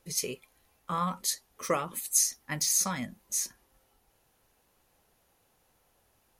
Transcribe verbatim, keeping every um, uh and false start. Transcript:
art, crafts and science.